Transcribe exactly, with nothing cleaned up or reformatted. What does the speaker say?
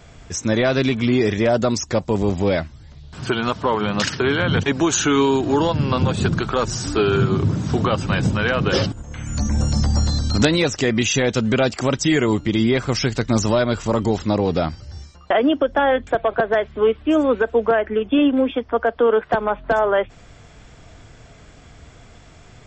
Снаряды легли рядом с ка пэ вэ вэ. Целенаправленно стреляли. Наибольший урон наносят как раз фугасные снаряды. В Донецке обещают отбирать квартиры у переехавших так называемых врагов народа. Они пытаются показать свою силу, запугать людей, имущество которых там осталось.